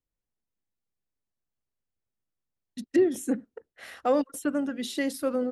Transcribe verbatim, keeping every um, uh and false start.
Ciddi misin? Ama masanın da bir şey sorunu